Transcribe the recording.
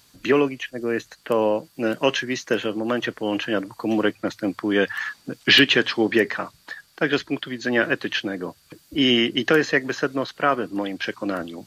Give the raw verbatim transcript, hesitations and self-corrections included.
biologicznego jest to oczywiste, że w momencie połączenia dwóch komórek następuje życie człowieka, także z punktu widzenia etycznego. I, i to jest jakby sedno sprawy w moim przekonaniu.